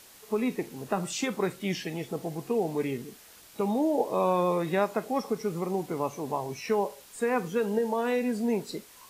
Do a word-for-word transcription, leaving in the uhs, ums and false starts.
політиками. Там ще простіше, ніж на побутовому рівні. Тому е, я також хочу звернути вашу увагу, що це вже немає різниці.